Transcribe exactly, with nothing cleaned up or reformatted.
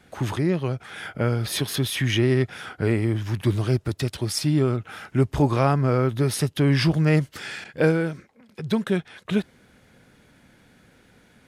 couvrir euh, sur ce sujet et vous donnerez peut-être aussi euh, le programme euh, de cette journée. Euh, donc, euh,